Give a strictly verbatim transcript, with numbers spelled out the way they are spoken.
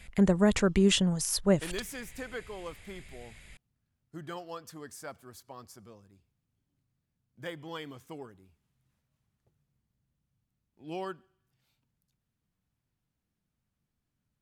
and the retribution was swift. And this is typical of people who don't want to accept responsibility. They blame authority. Lord,